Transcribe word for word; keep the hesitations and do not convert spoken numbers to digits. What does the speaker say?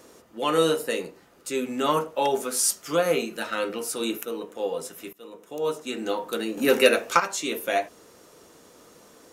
One other thing, do not overspray the handle so you fill the pores. If you fill the pores, you're not gonna, you'll get a patchy effect.